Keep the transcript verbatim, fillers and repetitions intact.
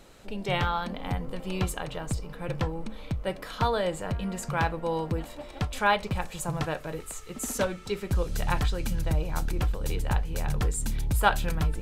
Looking down, and the views are just incredible. The colours are indescribable. We've tried to capture some of it, but it's it's so difficult to actually convey how beautiful it is out here. It was such an amazing